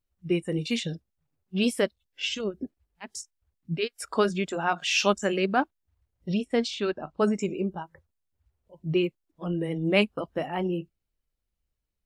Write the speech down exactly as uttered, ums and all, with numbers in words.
nutrition. Research showed that dates caused you to have shorter labor. Research showed a positive impact of dates on the length of the early